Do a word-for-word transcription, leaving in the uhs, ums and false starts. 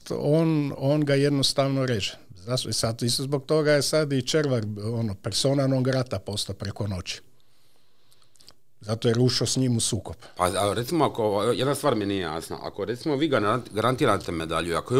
on, on ga jednostavno reže. Zašto? I sad, isto zbog toga je sad i Červar ono, persona non grata postao preko noći. Zato je rušao s njim u sukob. Pa recimo, ako, jedna stvar mi nije jasna, ako recimo vi garantirate medalju, ako je